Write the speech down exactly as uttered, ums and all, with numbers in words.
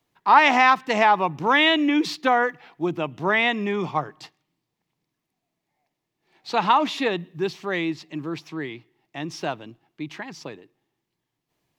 I have to have a brand new start with a brand new heart. So how should this phrase in verse three and seven be translated?